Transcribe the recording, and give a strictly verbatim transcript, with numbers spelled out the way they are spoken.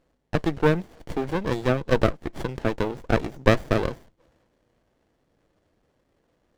Epigram's children and young adult fiction titles are its best sellers.